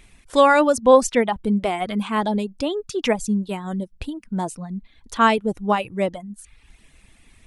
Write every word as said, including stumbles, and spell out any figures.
Flora was bolstered up in bed and had on a dainty dressing gown of pink muslin tied with white ribbons.